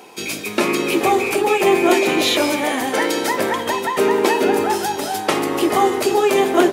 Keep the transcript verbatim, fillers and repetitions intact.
Que bom que mulher pode chorar. Que bom que mulher pode